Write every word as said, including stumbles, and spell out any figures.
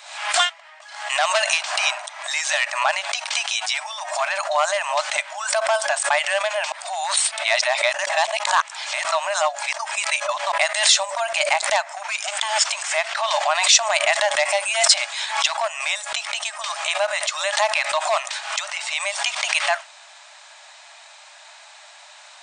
number eighteen, Lizaad মানে টিকটিকি, যেগুলো ঘরের ওয়ালের মধ্যে উল্টা পাল্টা স্পাইডারম্যানের এদের সম্পর্কে একটা খুবই ইন্টারেস্টিং ফ্যাক্ট হলো, অনেক সময় এটা দেখা গিয়েছে যখন মেল টিকটিকিগুলো এভাবে ঝুলে থাকে তখন যদি ফিমেল টিকটিকি তার